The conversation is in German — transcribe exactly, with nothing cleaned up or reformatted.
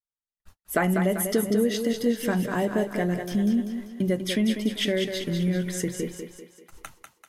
Seine letzte Ruhestätte fand Albert Gallatin in der Trinity Church in New York City.